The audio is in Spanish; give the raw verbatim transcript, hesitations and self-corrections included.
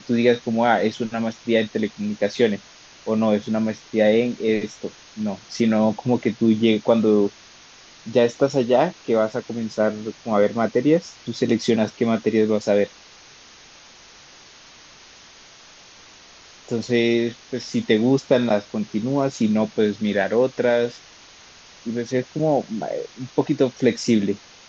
tú digas como, ah, es una maestría en telecomunicaciones, o no, es una maestría en esto, no, sino como que tú llegues, cuando ya estás allá, que vas a comenzar como a ver materias, tú seleccionas qué materias vas a ver. Entonces, pues si te gustan, las continúas, si no, puedes mirar otras, y pues es como eh, un poquito flexible.